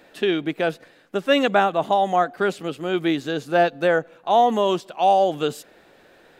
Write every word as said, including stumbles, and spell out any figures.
too, because the thing about the Hallmark Christmas movies is that they're almost all the